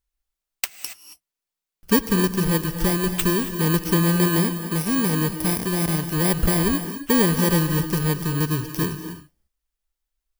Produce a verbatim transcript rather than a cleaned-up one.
Gĩkĩ nĩ kĩhondi kĩa mĩtĩ na mĩtĩ mĩnene na hena nyoka ya rangi wa brown ĩyo ĩhereirio kĩhondi-inĩ gĩkĩ.